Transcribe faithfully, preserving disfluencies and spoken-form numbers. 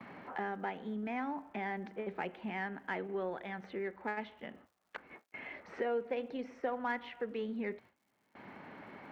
uh, by email, and if I can, I will answer your question. So thank you so much for being here.